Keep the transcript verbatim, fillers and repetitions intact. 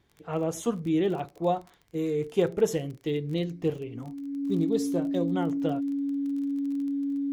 ad assorbire l'acqua eh, che è presente nel terreno. Quindi questa è un'altra